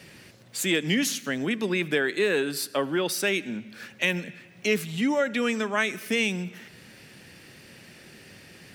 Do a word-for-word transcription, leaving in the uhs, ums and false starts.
See, at New Spring, we believe there is a real Satan. And if you are doing the right thing,